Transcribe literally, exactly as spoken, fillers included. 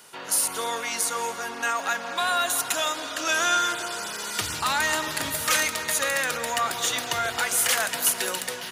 The story's over now, I must conclude. I am conflicted, watching where I step still.